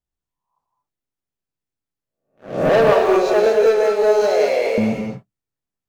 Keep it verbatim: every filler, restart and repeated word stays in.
Bueno, curiosamente vengo de